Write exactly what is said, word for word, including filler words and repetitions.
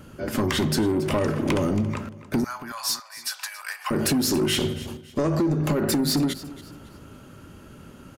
function two, part one, because now we also need to do a part two solution. Luckily, the part two solution